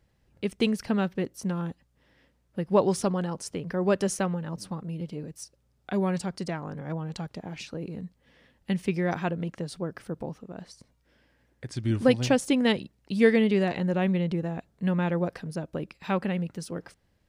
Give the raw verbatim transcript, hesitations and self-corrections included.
if things come up, it's not like, what will someone else think, or what does someone else want me to do? It's, I want to talk to Dallin, or I want to talk to Ashley, and, and figure out how to make this work for both of us. It's a beautiful like thing. Trusting that you're going to do that and that I'm going to do that no matter what comes up. Like, how can I make this work?